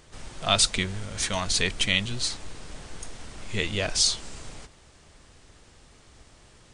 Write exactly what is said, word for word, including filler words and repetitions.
ask you if you want to save changes. Hit yes.